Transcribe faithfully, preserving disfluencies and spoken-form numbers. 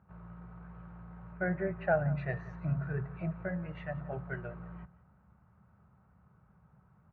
Further challenges include information overload.